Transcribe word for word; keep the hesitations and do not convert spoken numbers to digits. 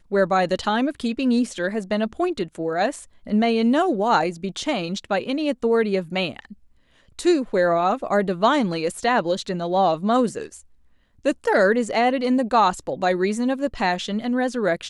whereby the time of keeping Easter has been appointed for us, and may in no wise be changed by any authority of man, two whereof are divinely established in the law of Moses. The third is added in the gospel by reason of the passion and resurrection